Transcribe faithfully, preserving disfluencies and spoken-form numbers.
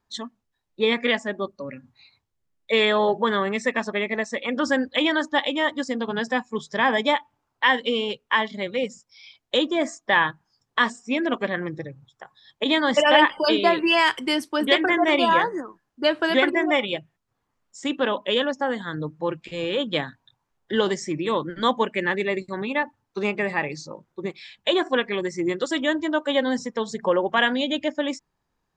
y ella quería ser doctora. Eh, o bueno, en ese caso quería que le hace- Entonces, ella no está, ella, yo siento que no está frustrada, ella al, eh, al revés, ella está haciendo lo que realmente le gusta. Ella no Pero está, después del eh, día, después yo de primer de entendería, año, después de yo primer entendería, sí, pero ella lo está dejando porque ella lo decidió, no porque nadie le dijo, mira, tú tienes que dejar eso. tú tienes-". Ella fue la que lo decidió. Entonces yo entiendo que ella no necesita un psicólogo. Para mí ella hay que felicitarla